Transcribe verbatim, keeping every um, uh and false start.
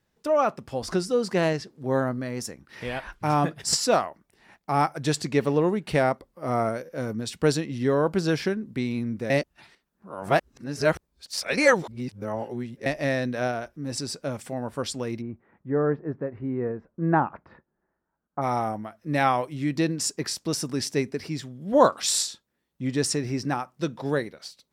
throw out the polls because those guys were amazing. Yeah. um, so uh, just to give a little recap, uh, uh, Mister President, your position being that and uh, Missus Uh, former First Lady, yours is that he is not. Um, now, you didn't explicitly state that he's worse. You just said he's not the greatest.